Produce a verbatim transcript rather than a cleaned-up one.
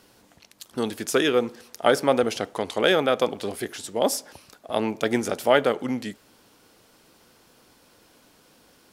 notifizieren, als man nämlich kontrollieren dann, ob das auch wirklich so was. Und da gehen sie halt weiter und die